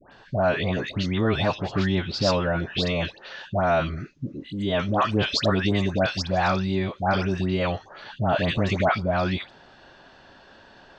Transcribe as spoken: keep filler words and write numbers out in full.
Uh, and it can be really helpful for you as a seller to understand, um, yeah, not just are they getting the best value out of the deal, uh, and think about value